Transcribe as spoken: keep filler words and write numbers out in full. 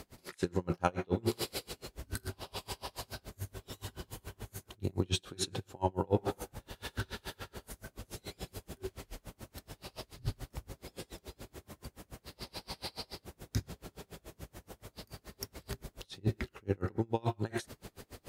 from a tally done. Again, we just twisted the former up. See it, create our ribbon ball. Next,